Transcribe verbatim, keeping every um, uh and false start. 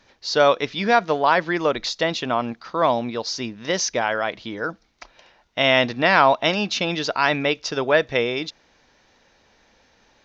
So if you have the Live Reload extension on Chrome, you'll see this guy right here. And now any changes I make to the web page,